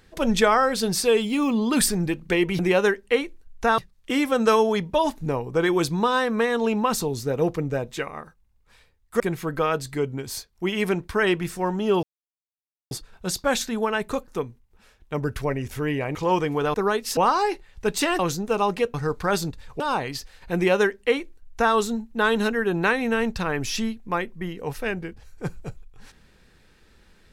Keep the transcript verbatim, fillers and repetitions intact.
open jars and say, "You loosened it, baby." The other eight thousand, even though we both know that it was my manly muscles that opened that jar. Grateful for God's goodness. We even pray before meals, especially when I cook them. Number twenty-three, I'm clothing without the right size. Why? The chance that I'll get her present size, and the other eight thousand nine hundred ninety-nine times she might be offended.